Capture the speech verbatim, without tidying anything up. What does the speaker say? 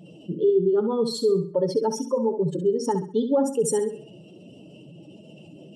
eh, digamos, por decirlo así, como construcciones antiguas que se han